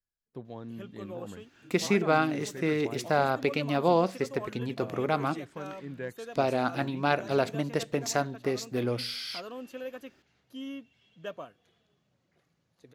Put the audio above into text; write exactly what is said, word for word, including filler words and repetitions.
que sirva este, esta pequeña voz, este pequeñito programa, para animar a las mentes pensantes de los